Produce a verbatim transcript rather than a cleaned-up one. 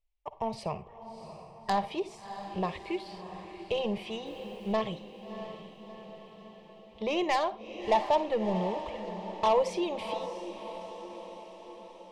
ensemble. Un fils, Marcus, et une fille, Marie. Léna, la femme de mon oncle, a aussi une fille,